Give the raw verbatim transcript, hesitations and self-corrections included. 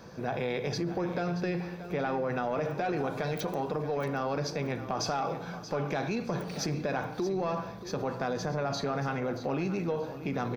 Eh, es importante que la gobernadora esté, al igual que han hecho otros gobernadores en el pasado, porque aquí pues se interactúa, se fortalecen relaciones a nivel político y también